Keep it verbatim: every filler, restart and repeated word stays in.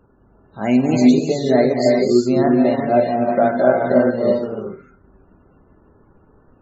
Chinese chicken rice, durian, mango, and prata.